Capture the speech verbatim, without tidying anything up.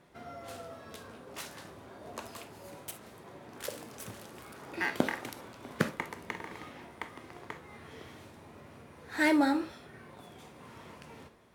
Hi, Mom.